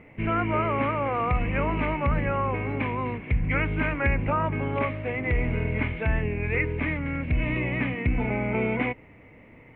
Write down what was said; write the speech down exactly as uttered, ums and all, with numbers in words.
Sabah yoluma yol, gözüme tablo senin güzel resim.